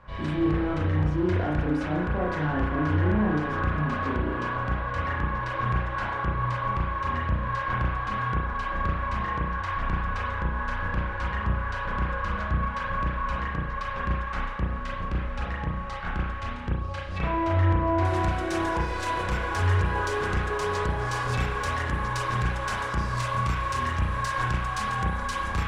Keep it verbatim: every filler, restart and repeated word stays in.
Sie hören Musik aus dem Soundportal von Kinomusik punkt de.